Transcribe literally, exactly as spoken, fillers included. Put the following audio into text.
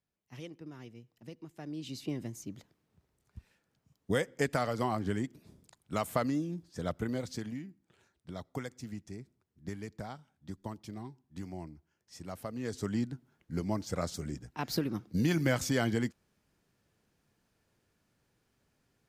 Rien ne peut m'arriver. Avec ma famille, je suis invincible. Oui, et tu as raison, Angélique. La famille, c'est la première cellule de la collectivité, de l'État, du continent, du monde. Si la famille est solide, le monde sera solide. Absolument. Mille merci, Angélique.